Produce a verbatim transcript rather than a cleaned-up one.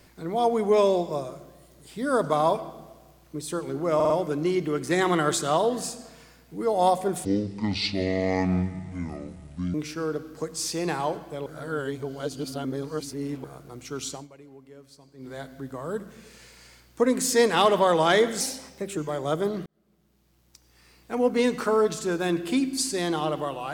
And while we will uh, hear about, we certainly will, the need to examine ourselves, we'll often focus on, you know, being sure to put sin out. That'll hurry who was this time may receive. I'm sure somebody will give something to that regard. Putting sin out of our lives, pictured by Levin. And we'll be encouraged to then keep sin out of our lives.